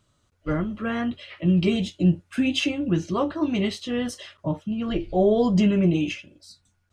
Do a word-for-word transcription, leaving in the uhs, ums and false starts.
Wurmbrand engaged in preaching with local ministers of nearly all denominations.